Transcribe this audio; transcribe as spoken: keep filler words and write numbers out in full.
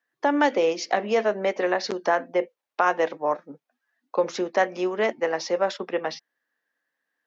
Tanmateix, havia d'admetre la ciutat de Paderborn com ciutat lliure de la seva supremacia.